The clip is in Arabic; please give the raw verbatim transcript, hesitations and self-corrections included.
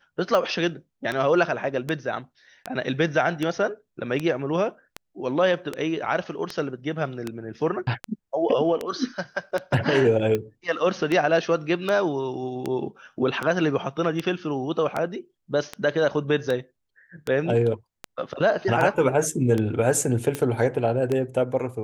بتطلع وحشه جدا. يعني هقول لك على حاجه، البيتزا يا عم، انا البيتزا عندي مثلا لما يجي يعملوها، والله هي بتبقى ايه، عارف القرصه اللي بتجيبها من ال- من الفرن، هو هو القرص. ايوه ايوه. هي القرصه دي عليها شويه جبنه و... و... والحاجات اللي بيحطنا دي فلفل وقوطه والحاجات دي، بس ده كده خد بيتزا ايه. فاهمني؟ ايوه. فلا، في انا حاجات. حتى بحس ان ال... بحس ان الفلفل والحاجات اللي عليها دي بتاع بره